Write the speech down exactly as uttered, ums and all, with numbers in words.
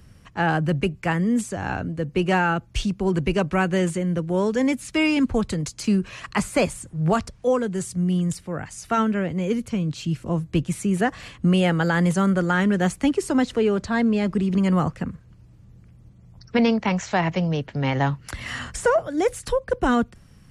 Uh, the big guns, um, the bigger people, the bigger brothers in the world. And it's very important to assess what all of this means for us. Founder and editor-in-chief of Bhekisisa, Mia Malan, is on the line with us. Thank you so much for your time, Mia. Good evening and welcome. Good evening. Thanks for having me, Pamela. So let's talk about